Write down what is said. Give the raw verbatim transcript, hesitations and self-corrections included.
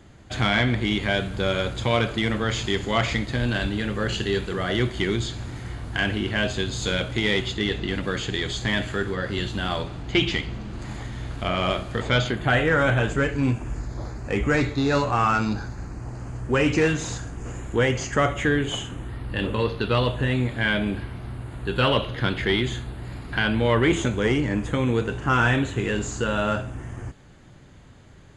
Time he had uh, taught at the University of Washington and the University of the Ryukyus, and he has his uh, P H D at the University of Stanford, where he is now teaching. Uh, Professor Taira has written a great deal on wages, wage structures in both developing and developed countries, and more recently, in tune with the times, he has uh,